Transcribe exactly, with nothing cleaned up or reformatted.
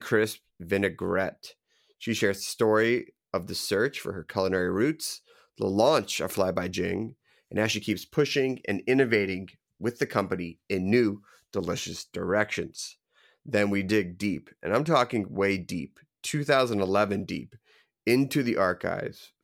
crisp vinaigrette. She shares the story of the search for her culinary roots, the launch of Fly by Jing, and how she keeps pushing and innovating with the company in new, delicious directions. Then we dig deep, and I'm talking way deep, two thousand eleven deep, into the archives